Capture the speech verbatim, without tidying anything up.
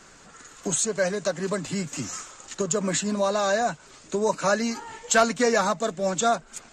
उससे पहले तकरीबन ठीक थी। तो जब मशीन वाला आया तो वो खाली चल के यहाँ पर पहुंचा